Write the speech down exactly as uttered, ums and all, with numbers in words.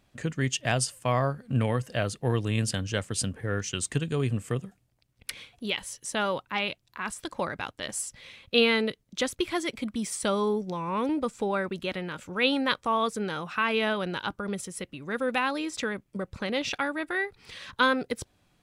could reach as far north as Orleans and Jefferson parishes. Could it go even further? Yes. So I asked the Corps about this. And just because it could be so long before we get enough rain that falls in the Ohio and the upper Mississippi River valleys to re- replenish our river, um, it's